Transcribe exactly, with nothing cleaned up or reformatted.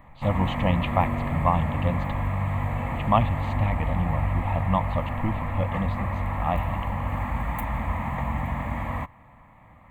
Several strange facts combined against her, which might have staggered anyone who had not such proof of her innocence as I had.